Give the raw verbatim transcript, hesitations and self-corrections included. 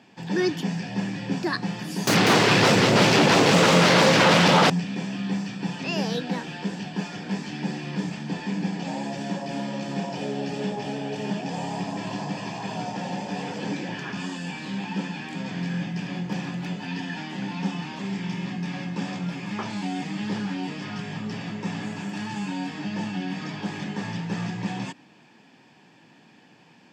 Good dots. There you go.